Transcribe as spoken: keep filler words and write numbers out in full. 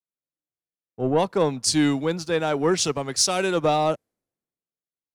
Well, welcome to Wednesday Night Worship. I'm excited about